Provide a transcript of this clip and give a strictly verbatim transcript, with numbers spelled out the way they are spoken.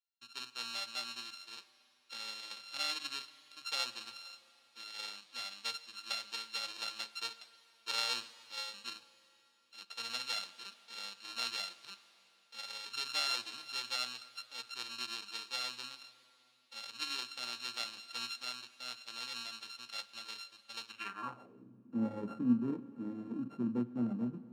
tehlikeli konulardan birisi e, herhangi bir suç algınız, e, yani gazetecilerde yargılanmak çok doğal e, bir e, konuma geldi, e, duruma geldi. E, ceza aldınız, cezanız atıyorum bir yıl ceza aldınız. E, bir yıl sonra cezanız sonuçlandıktan sonra yeniden basın karşısına başvuru alabiliyorsunuz. E, şimdi e, üç yıl beklemeden